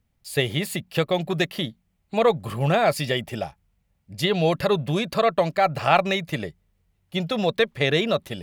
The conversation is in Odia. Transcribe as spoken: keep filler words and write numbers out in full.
ସେହି ଶିକ୍ଷକଙ୍କୁ ଦେଖି ମୋର ଘୃଣା ଆସିଯାଇଥିଲା, ଯିଏ ମୋଠାରୁ ଦୁଇ ଥର ଟଙ୍କା ଧାର ନେଇଥିଲେ କିନ୍ତୁ ମୋତେ ଫେରେଇ ନଥିଲେ।